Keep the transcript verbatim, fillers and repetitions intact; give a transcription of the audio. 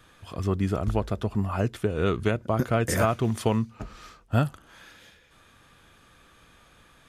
Also diese Antwort hat doch ein Haltwertbarkeitsdatum ja. von... Hä?